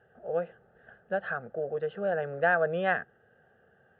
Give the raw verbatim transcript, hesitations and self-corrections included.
โอ๊ยแล้วถามกูกูจะช่วยอะไรมึงได้วันเนี้ย